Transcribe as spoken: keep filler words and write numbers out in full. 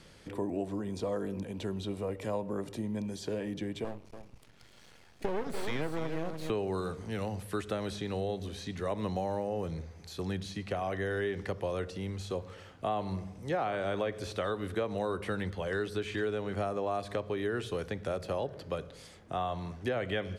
Court Wolverines are in, in terms of uh, caliber of team in this uh, A J H L. Well, we haven't seen everything yet, so we're, you know, first time we've seen Olds, we see Drum tomorrow, and still need to see Calgary and a couple other teams. So, um, yeah, I, I like to start. We've got more returning players this year than we've had the last couple of years, so I think that's helped. But, um, yeah, again,